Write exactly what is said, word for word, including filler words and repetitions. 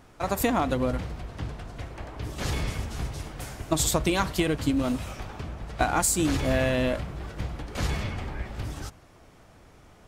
cara tá ferrado agora. Nossa, só tem arqueiro aqui, mano. Assim, é...